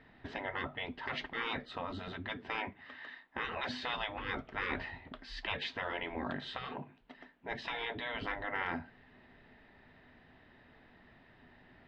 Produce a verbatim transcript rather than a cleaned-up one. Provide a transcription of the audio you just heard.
Thing are not being touched by it, so this is a good thing. I don't necessarily want that sketch there anymore. So next thing I'm going to do is I'm going to